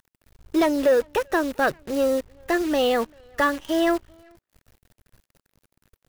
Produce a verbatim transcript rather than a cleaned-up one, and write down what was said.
Lần lượt các con vật như con mèo, con heo,